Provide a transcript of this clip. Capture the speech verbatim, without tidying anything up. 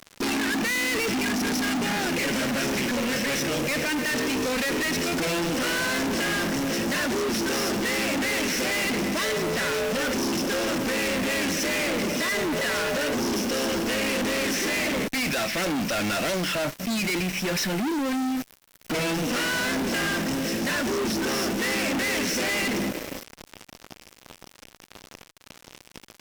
Delicioso sabor, qué fantástico refresco, qué fantástico refresco con Fanta, da gusto beberse, Fanta, da gusto beberse, Fanta, da gusto beberse. Pida Fanta naranja y delicioso limón. Con Fanta, da gusto beberse.